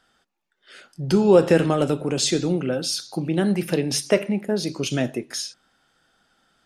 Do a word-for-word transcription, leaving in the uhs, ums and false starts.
Duu a terme la decoració d'ungles combinant diferents tècniques i cosmètics.